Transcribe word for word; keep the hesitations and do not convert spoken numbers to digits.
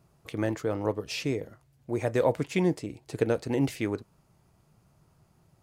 documentary on Robert Scheer, we had the opportunity to conduct an interview with